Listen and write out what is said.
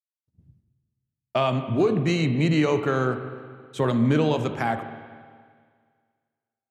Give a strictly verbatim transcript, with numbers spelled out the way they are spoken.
Um, would be mediocre, sort of middle of the pack